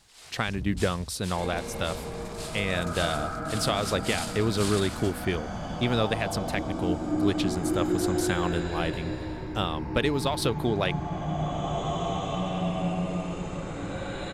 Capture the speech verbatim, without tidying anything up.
trying to do dunks and all that stuff. And uh, and so I was like, yeah, it was a really cool feel, even though they had some technical glitches and stuff with some sound and lighting. Um, but it was also cool, like